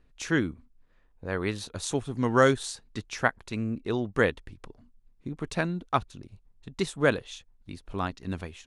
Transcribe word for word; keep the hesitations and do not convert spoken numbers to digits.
True, there is a sort of morose, detracting, ill-bred people who pretend utterly to disrelish these polite innovations.